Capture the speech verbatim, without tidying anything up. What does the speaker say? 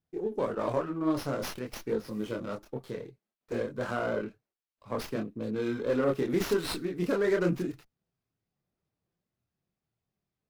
i år då? Har du några så här skräckspel som du känner att okej, okay, det, det här har skrämt mig nu? Eller okej, okay, vi, vi kan lägga den till...